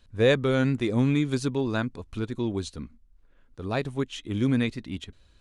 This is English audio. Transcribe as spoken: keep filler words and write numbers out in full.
There burned the only visible lamp of political wisdom, the light of which illuminated Egypt.